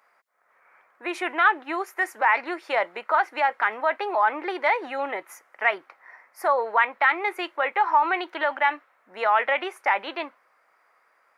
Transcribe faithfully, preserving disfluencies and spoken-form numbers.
We should not use this value here because we are converting only the units, right? So one ton is equal to how many kilogram? We already studied in